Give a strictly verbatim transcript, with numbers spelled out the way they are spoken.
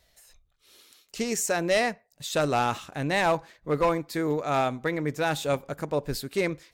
Ki saneh shalach. And now we're going to um, bring a midrash of a couple of pesukim